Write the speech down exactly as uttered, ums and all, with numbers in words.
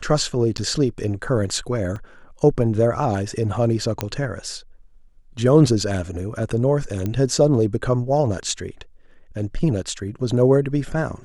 trustfully to sleep in Currant Square, opened their eyes in Honeysuckle Terrace. Jones's Avenue at the north end had suddenly become Walnut Street, and Peanut Street was nowhere to be found.